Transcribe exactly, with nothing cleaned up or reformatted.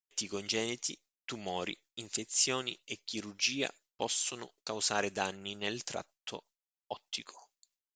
difetti congeniti, tumori, infezioni e chirurgia possono causare danni nel tratto ottico.